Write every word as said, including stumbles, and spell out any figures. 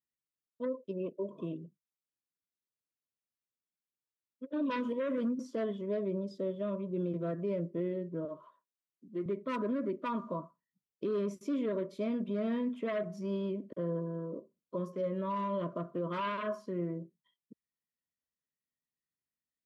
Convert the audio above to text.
OK, OK. Non, non, je vais venir seule, je vais venir seule. J'ai envie de m'évader un peu, de, de détendre, de me détendre, quoi. Et si je retiens bien, tu as dit euh, concernant la paperasse, euh,